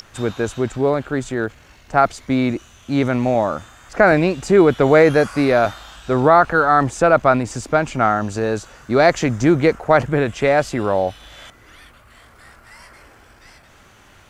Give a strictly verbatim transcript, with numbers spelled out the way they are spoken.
with this, which will increase your top speed even more. It's kind of neat too with the way that the uh, the rocker arm setup on these suspension arms is. You actually do get quite a bit of chassis roll.